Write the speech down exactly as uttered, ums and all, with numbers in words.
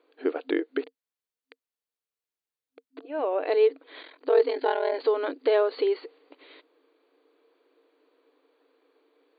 hyvä tyyppi. Joo, eli toisin sanoen sun teos siis